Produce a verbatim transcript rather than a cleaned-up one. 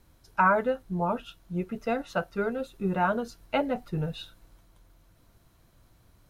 Aarde, Mars, Jupiter, Saturnus, Uranus en Neptunus.